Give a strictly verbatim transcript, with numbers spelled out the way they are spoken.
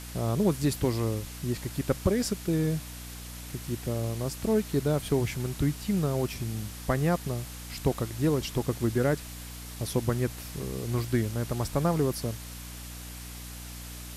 А, ну вот здесь тоже есть какие-то пресеты, какие-то настройки, да, все, в общем, интуитивно, очень понятно, что как делать, что как выбирать. Особо нет э, нужды на этом останавливаться.